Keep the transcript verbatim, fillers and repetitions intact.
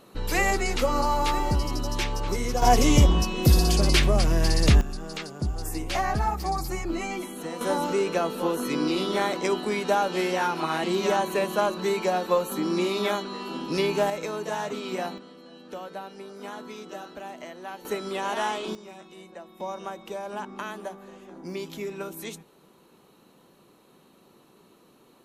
Baby girl, we got him, trap boy. Se ela fosse minha, se essas bigas fosse minha, eu cuidava a Maria. Se essas bigas fosse minha, nigga, eu daria toda a minha vida pra ela ser minha rainha. E da forma que ela anda, me quilou.